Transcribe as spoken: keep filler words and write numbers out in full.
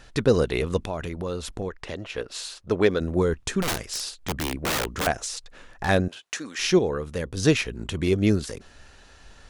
stability of the party was portentous. The women were too nice to be well-dressed, and too sure of their position to be amusing.